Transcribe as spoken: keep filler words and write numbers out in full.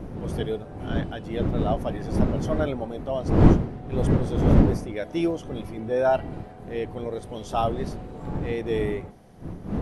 Posterior a, allí al traslado fallece esta persona. En el momento avanzamos en los procesos investigativos con el fin de dar eh, con los responsables eh, de